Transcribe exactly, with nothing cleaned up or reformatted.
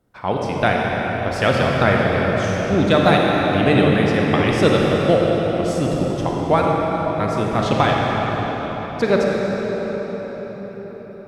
好几袋小小袋的塑胶袋，里面有那些白色的粉末，试图闯关，但是他失败了。这个